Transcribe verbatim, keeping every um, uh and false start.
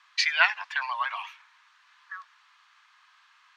See that? I'll turn my light off.